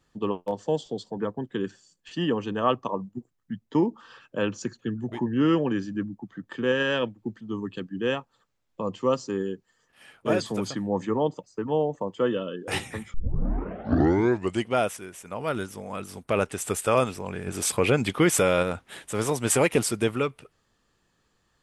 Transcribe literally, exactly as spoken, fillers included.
de l'enfance, on se rend bien compte que les filles, en général, parlent beaucoup plus tôt. Elles s'expriment Oui. beaucoup mieux, ont les idées beaucoup plus claires, beaucoup plus de vocabulaire. Enfin, tu vois, c'est... Elles Ouais, sont tout à fait. aussi moins violentes, forcément. Enfin, tu vois, il y a, il y a plein de choses. Ouais, bah, dès que bah c'est c'est normal, elles ont elles ont pas la testostérone, elles ont les oestrogènes, du coup et ça ça fait sens. Mais c'est vrai qu'elles se développent